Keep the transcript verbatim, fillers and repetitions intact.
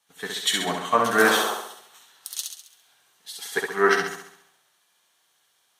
fifty-two one hundred. It's the thick version.